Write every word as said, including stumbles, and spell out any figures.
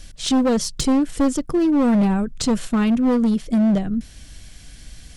She was too physically worn out to find relief in them.